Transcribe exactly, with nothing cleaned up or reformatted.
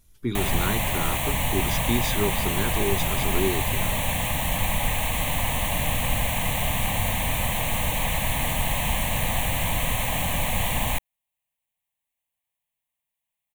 Spilers neitrape koe de skiedsrjochter net oars as read jaan.